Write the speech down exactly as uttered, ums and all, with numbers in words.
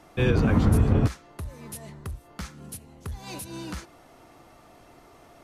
It is actually.